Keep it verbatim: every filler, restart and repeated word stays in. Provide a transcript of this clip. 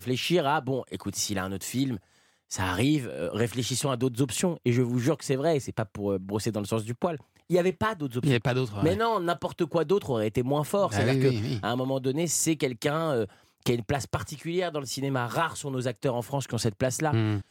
réfléchir à, bon, écoute, s'il a un autre film, ça arrive, euh, réfléchissons à d'autres options. Et je vous jure que c'est vrai, c'est pas pour euh, brosser dans le sens du poil. Il n'y avait pas d'autres options. Il n'y avait pas d'autres. Ouais. Mais non, n'importe quoi d'autre aurait été moins fort. Bah C'est-à-dire oui, qu'à oui, oui. un moment donné, c'est quelqu'un euh, qui a une place particulière dans le cinéma. Rares sont nos acteurs en France qui ont cette place-là. Mmh.